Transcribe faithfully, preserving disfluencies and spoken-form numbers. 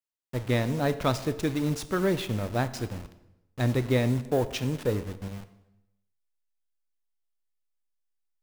Again, I trusted to the inspiration of accident, and again fortune favored me.